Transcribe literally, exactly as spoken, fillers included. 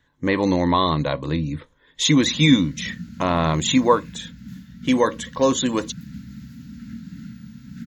Mabel Normand, I believe. She was huge. Um, she worked, he worked closely with